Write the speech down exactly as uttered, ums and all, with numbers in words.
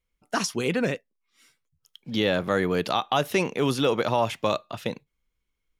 That's weird, isn't it? Yeah, very weird. I, I think it was a little bit harsh, but I think